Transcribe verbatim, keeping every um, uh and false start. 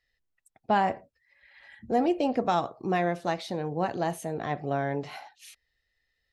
But let me think about my reflection and what lesson I've learned